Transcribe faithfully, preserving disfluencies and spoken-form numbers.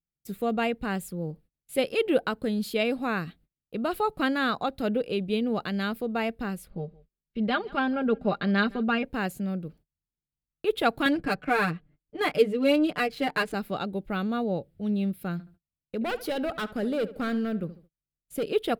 tufo bypass wo. Se idu akwanhyia ho a, ibafa kwan a otodo ebien wo anafo bypass ho. Fidam kwan no do ko anafo bypass no do. Itwa kwan kakra na eziwenyi ache asafo agoprama wo unyimfa. Ibotua do akwale kwan no do. Se itwa